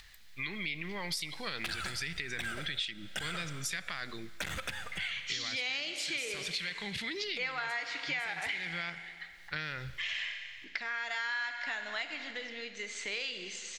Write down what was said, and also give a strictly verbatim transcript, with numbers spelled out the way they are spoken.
No mínimo há uns cinco anos, eu tenho certeza, é muito antigo. Quando as luzes se apagam. Eu acho Gente! Que é, só se eu estiver confundindo. Eu acho que a... a... Ah. Caraca, não é que é de dois mil e dezesseis?